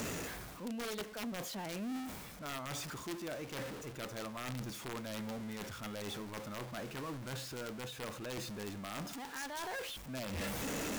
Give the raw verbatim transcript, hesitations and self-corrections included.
Hoe moeilijk kan dat zijn? Nou, hartstikke goed. Ja, ik, heb, ik had helemaal niet het voornemen om meer te gaan lezen of wat dan ook. Maar ik heb ook best, uh, best veel gelezen deze maand. Ja, aanraders? Nee.